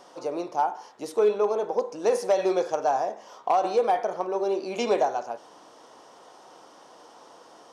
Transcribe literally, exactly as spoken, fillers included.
ज़मीन था जिसको इन लोगों ने बहुत लेस वैल्यू में ख़रीदा है और ये मैटर हम लोगों ने ईडी में डाला था।